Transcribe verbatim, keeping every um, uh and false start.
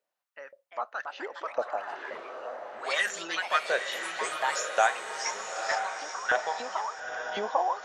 É Patati ou Patatá? Wesley Patati, bem destaque. E o Howard?